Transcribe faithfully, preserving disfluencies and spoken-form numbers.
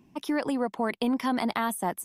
accurately report income and assets